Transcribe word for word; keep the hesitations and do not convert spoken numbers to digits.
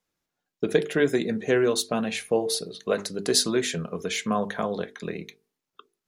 The victory of the Imperial Spanish forces led to the dissolution of the Schmalkaldic League.